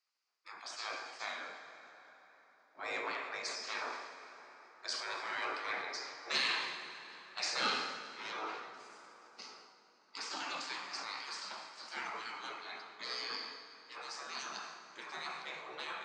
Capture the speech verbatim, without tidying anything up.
Episode two. Where you might place it down. As one of your own parents. I said, you. It's not enough things. It's not. It's not.